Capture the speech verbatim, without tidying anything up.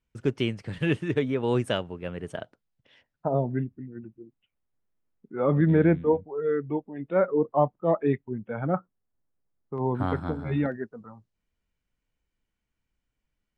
उसको चेंज कर ये वो हिसाब हो गया मेरे साथ। हाँ बिल्कुल बिल्कुल। अभी मेरे दो हम्म। दो पॉइंट है और आपका एक पॉइंट है है ना। तो अभी हाँ तक हाँ तो मैं हाँ ही हाँ। आगे चल रहा हूँ।